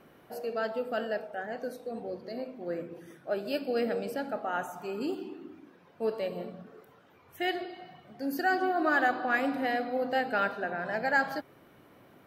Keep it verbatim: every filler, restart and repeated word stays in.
उसके बाद जो फल लगता है तो उसको हम बोलते हैं कोए, और ये कोए हमेशा कपास के ही होते हैं। फिर दूसरा जो हमारा पॉइंट है वो होता है गांठ लगाना। अगर आपसे